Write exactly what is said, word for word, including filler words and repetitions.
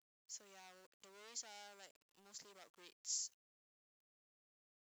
So yeah, the worries are like mostly about grades.